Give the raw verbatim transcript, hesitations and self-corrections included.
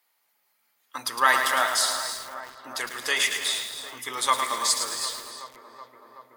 and to write tracks, interpretations, and philosophical studies.